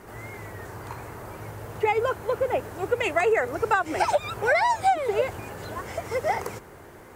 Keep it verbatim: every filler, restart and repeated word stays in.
Jay, look, look at me. Look at me right here. Look above me. Where is it? See it?